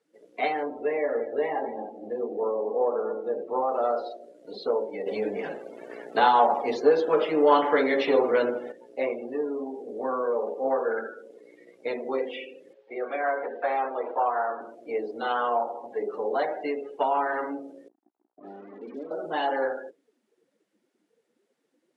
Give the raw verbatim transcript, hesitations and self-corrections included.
and their then New World Order that brought us the Soviet Union. Now, is this what you want for your children? A new world order in which the American family farm is now the collective farm? It doesn't matter